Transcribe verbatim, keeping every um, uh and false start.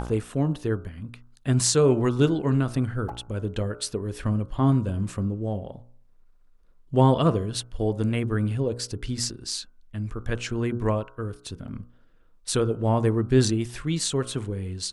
They formed their bank, and so were little or nothing hurt by the darts that were thrown upon them from the wall, while others pulled the neighboring hillocks to pieces and perpetually brought earth to them, so that while they were busy three sorts of ways,